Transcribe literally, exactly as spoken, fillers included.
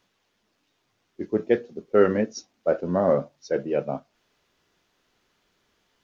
"We could get to the Pyramids by tomorrow," said the other.